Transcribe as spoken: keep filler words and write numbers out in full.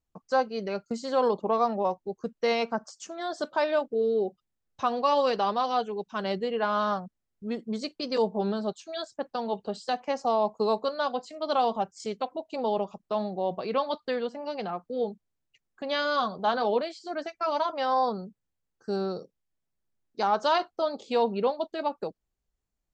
갑자기 내가 그 시절로 돌아간 것 같고, 그때 같이 춤 연습하려고 방과후에 남아가지고 반 애들이랑 뮤, 뮤직비디오 보면서 춤 연습했던 것부터 시작해서 그거 끝나고 친구들하고 같이 떡볶이 먹으러 갔던 거, 막 이런 것들도 생각이 나고, 그냥 나는 어린 시절을 생각을 하면 그 야자했던 기억 이런 것들밖에